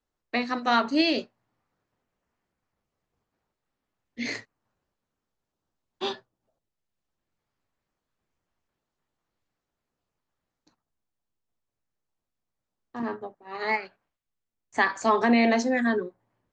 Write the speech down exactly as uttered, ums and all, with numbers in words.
เป็นคำตอบที่คำถามต่อไปสะสองคะแนนแล้วใช่ไหมคะหนู